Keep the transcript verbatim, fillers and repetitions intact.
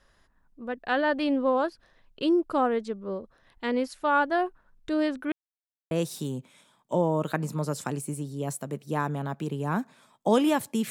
But Aladdin was incorrigible, and his father, to his great... Έχει ο Οργανισμός Ασφάλισης Υγείας στα παιδιά με αναπηρία. Όλοι αυτοί